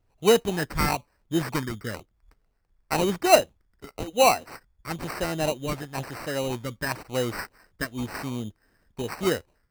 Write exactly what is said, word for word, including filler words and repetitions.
Whipping the cop. This is going to be great. And it was good. It was. I'm just saying that it wasn't necessarily the best race that we've seen this year.